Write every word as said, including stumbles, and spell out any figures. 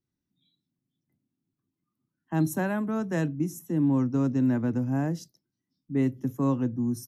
همسرم را در بیست مرداد نود و هشت به اتفاق دوست